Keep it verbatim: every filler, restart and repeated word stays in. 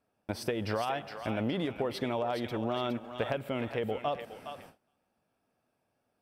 Stay dry, and the media port is going to allow you to run the headphone cable up